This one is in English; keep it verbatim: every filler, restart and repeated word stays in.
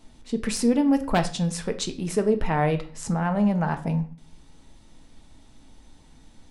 She pursued him with questions which he easily parried, smiling and laughing.